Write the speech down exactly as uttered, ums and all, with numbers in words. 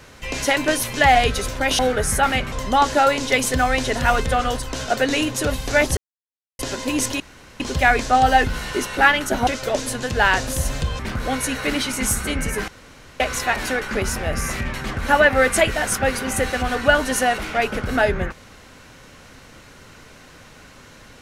Tempers flare, just pressure all the summit. Mark Owen, Jason Orange and Howard Donald are believed to have threatened, but peacekeeper Gary Barlow is planning to hold got to the lads once he finishes his stint as an X Factor at Christmas. However, a Take That spokesman said they're on a well-deserved break at the moment.